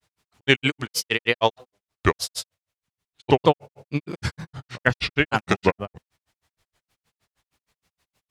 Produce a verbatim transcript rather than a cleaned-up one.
не люблю серіал «Пес». Тобто,